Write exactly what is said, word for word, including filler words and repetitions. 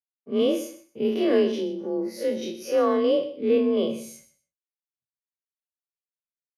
nies li kienu jġibu suġġizzjoni lin-nies.